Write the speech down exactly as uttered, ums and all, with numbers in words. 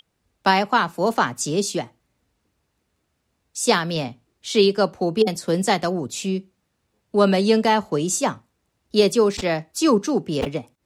白话佛法节选。下面是一个普遍存在的误区，我们应该回向，也就是救助别人，